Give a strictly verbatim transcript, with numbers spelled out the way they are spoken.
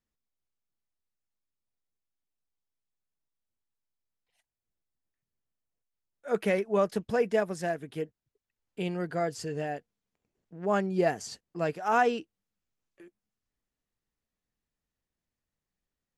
Okay, well, to play devil's advocate in regards to that, one, yes. Like I